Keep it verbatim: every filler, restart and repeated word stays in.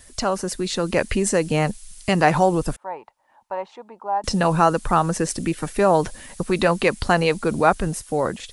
tells us we shall get Pisa again, and I hold with afraid. But I should be glad to know how the promise is to be fulfilled if we don't get plenty of good weapons forged.